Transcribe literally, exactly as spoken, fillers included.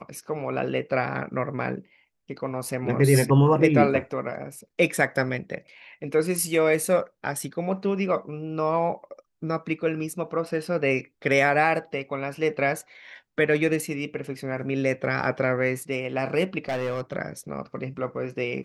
es como la letra normal que La que tiene conocemos, como letras barriguita. lectoras. Exactamente. Entonces yo eso, así como tú digo, no, no aplico el mismo proceso de crear arte con las letras, pero yo decidí perfeccionar mi letra a través de la réplica de otras, ¿no? Por ejemplo, pues de